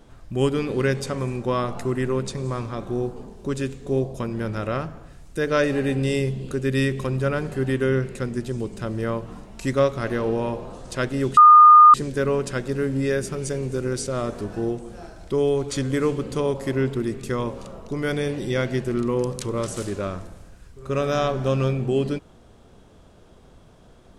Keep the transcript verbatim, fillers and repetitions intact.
모든 오래 참음과 교리로 책망하고 꾸짖고 권면하라. 때가 이르리니 그들이 건전한 교리를 견디지 못하며 귀가 가려워 자기 욕심대로 자기를 위해 선생들을 쌓아두고 또 진리로부터 귀를 돌이켜 꾸며낸 이야기들로 돌아서리라. 그러나 너는 모든